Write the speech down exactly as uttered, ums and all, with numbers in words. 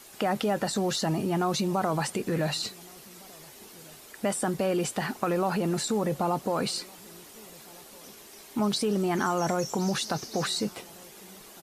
Kää kieltä suussani ja nousin varovasti ylös. Vessan peilistä oli lohjennut suuri pala pois. Mun silmien alla roikku mustat pussit.